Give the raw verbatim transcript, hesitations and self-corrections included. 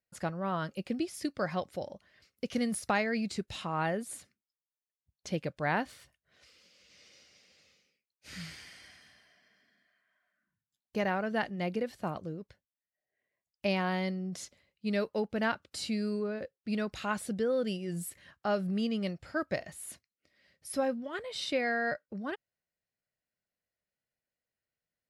what's gone wrong, it can be super helpful. It can inspire you to pause, take a breath, get out of that negative thought loop, and, you know, open up to, you know, possibilities of meaning and purpose. So I want to share one